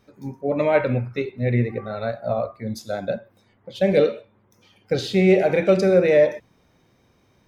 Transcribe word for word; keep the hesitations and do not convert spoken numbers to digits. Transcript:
പൂർണ്ണമായിട്ട് മുക്തി നേടിയിരിക്കുന്നതാണ് ക്വീൻസ്ലാൻഡ്. പക്ഷെങ്കിൽ കൃഷി അഗ്രികൾച്ചർ ഏരിയ